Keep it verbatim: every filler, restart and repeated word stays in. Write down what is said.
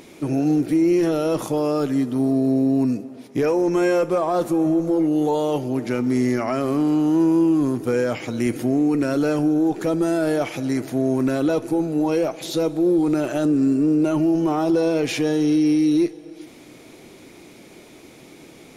هم فيها خالدون يوم يبعثهم الله جميعا فيحلفون له كما يحلفون لكم ويحسبون أنهم على شيء